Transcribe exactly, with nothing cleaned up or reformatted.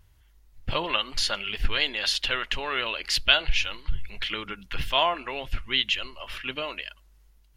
Poland's and Lithuania's territorial expansion included the far north region of Livonia.